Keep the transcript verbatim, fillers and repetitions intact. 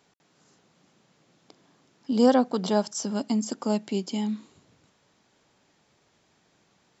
лера кудрявцева энциклопедия